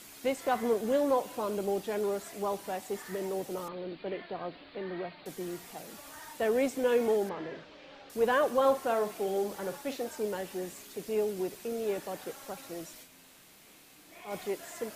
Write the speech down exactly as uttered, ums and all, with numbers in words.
This government will not fund a more generous welfare system in Northern Ireland than it does in the rest of the U K. There is no more money. Without welfare reform and efficiency measures to deal with in-year budget pressures, budgets simply